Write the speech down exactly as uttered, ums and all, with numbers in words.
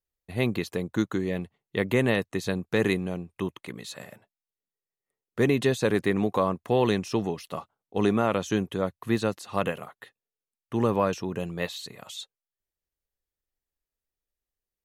henkisten kykyjen ja geneettisen perinnön tutkimiseen. Bene Gesserit'in mukaan Paulin suvusta oli määrä syntyä Kwisatz Haderach, tulevaisuuden Messias.